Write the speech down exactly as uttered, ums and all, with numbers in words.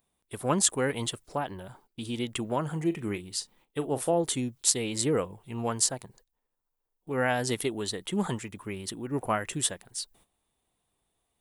If one square inch of platina be heated to one hundred degrees, it will fall to, say, zero in one second, whereas if it was at two hundred degrees, it would require two seconds.